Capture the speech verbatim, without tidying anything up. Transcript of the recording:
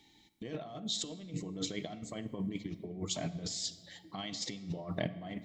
There are so many folders like unfiled public reports and this Einstein bot and my